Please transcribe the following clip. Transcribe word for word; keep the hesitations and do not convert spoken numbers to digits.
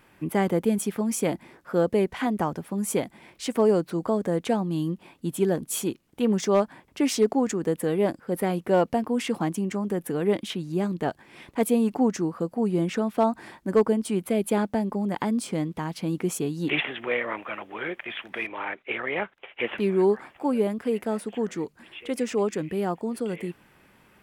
潜在的电气风险和被绊倒的风险，是否有足够的照明以及冷气。蒂姆说，这时雇主的责任和在一个办公室环境中的责任是一样的。他建议雇主和雇员双方能够根据在家办公的安全达成一个协议。比如，雇员可以告诉雇主，这就是我准备要工作的地方。